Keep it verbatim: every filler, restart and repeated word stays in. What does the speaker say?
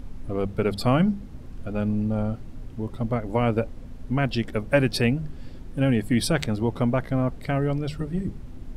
of a bit of time, and then uh, we'll come back via the magic of editing. In only a few seconds we'll come back and I'll carry on this review.